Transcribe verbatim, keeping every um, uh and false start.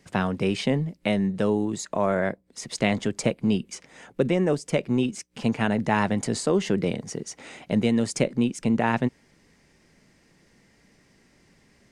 foundation, and those are substantial techniques. But then those techniques can kind of dive into social dances, and then those techniques can dive into